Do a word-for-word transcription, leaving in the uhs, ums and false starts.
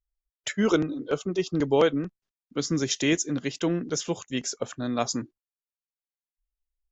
Türen in öffentlichen Gebäuden müssen sich stets in Richtung des Fluchtwegs öffnen lassen.